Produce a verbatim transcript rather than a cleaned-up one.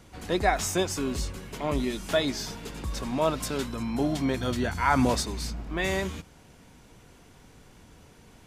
They got sensors on your face to monitor the movement of your eye muscles. Man,